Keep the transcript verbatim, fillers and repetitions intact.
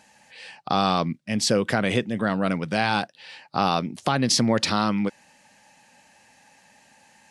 Um, and so kind of hitting the ground running with that, um, finding some more time with